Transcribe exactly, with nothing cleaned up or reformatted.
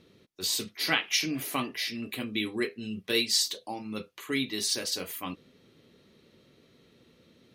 The subtraction function can be written based on the predecessor function.